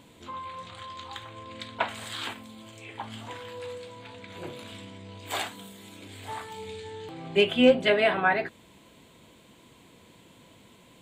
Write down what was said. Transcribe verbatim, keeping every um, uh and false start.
देखिए जब ये हमारे